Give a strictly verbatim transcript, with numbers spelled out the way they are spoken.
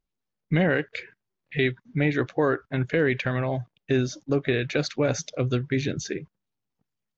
Marrick, a major port and ferry terminal, is located just west of the regency.